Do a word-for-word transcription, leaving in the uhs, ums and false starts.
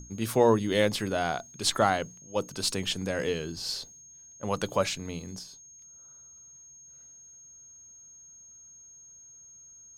before you answer that, describe what the distinction there is and what the question means.